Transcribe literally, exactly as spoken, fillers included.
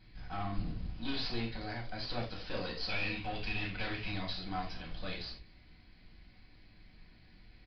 um, loosely because I have I still have to fill it, so I didn't bolt it in, but everything else is mounted in place.